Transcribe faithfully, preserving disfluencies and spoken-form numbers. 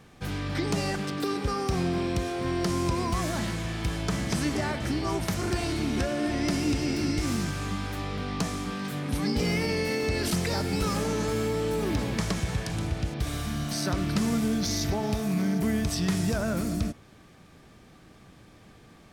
К Нептуну звякнув рейдой, вниз ко дну сомкнулись волны бытия.